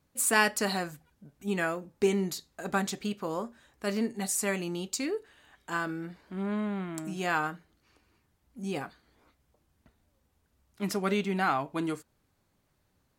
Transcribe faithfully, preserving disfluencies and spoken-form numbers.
It's sad to have, you know, binned a bunch of people that I didn't necessarily need to. Um, mm. Yeah. Yeah. And so what do you do now when you're...